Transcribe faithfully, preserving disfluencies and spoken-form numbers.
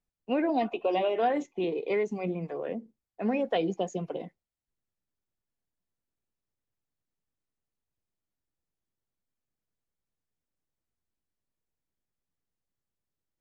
Muy romántico, la verdad es que eres muy lindo, ¿eh? Muy detallista siempre.